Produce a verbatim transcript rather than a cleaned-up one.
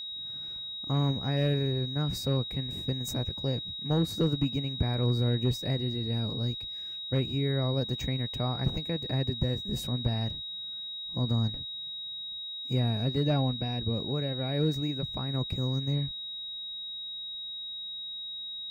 Um, I edited enough so it can fit inside the clip. Most of the beginning battles are just edited out. Like, right here, I'll let the trainer talk. I think I added that, this one bad. Hold on. Yeah, I did that one bad, but whatever. I always leave the final kill in there.